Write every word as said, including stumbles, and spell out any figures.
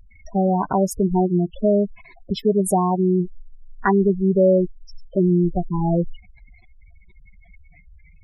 teuer aus dem Hause Mackay. Ich würde sagen, angesiedelt im Bereich